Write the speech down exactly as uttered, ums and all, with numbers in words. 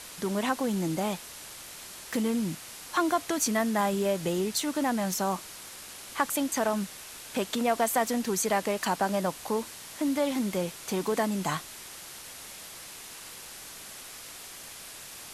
농을 하고 있는데 그는 환갑도 지난 나이에 매일 출근하면서 학생처럼 백기녀가 싸준 도시락을 가방에 넣고 흔들흔들 들고 다닌다.